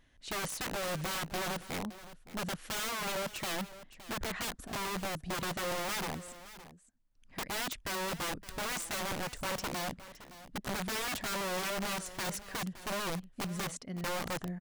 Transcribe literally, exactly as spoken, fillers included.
She was certainly very beautiful, with a fine literature, and perhaps all the beauty there was. Her age being about twenty-seven or twenty-eight, but the very charming loveliness face could fully exist in no other.